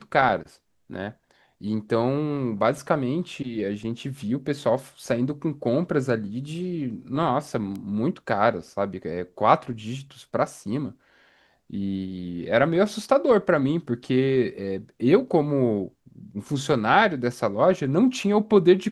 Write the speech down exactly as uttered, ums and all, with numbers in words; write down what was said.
caras, né? E então, basicamente, a gente viu o pessoal saindo com compras ali de, nossa, muito caras, sabe? É, quatro dígitos pra cima. E era meio assustador para mim, porque é, eu, como um funcionário dessa loja, não tinha o poder de